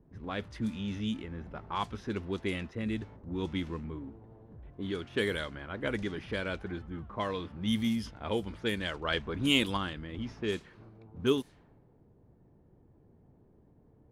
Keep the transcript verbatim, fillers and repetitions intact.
life too easy and is the opposite of what they intended will be removed. And yo, check it out, man. I got to give a shout out to this dude, Carlos Neves. I hope I'm saying that right, but he ain't lying, man. He said, Bill